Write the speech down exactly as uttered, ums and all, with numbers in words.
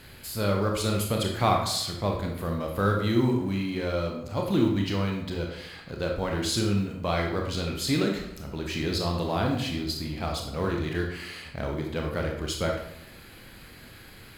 It's, uh, Representative Spencer Cox, Republican from uh, Fairview. We uh, hopefully will be joined uh, at that point or soon by Representative Seelig. I believe she is on the line. She is the House Minority Leader. Uh, we'll get the Democratic perspective.